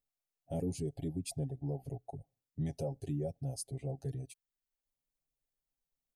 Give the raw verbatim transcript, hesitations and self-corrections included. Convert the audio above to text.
Оружие привычно легло в руку. Металл приятно остужал горячим.